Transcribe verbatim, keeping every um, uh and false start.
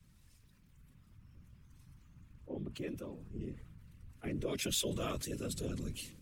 Onbekend al hier. Ein deutscher soldaat, ja, dat is duidelijk.